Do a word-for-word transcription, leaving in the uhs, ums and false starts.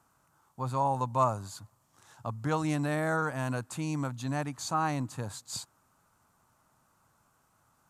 was all the buzz. A billionaire and a team of genetic scientists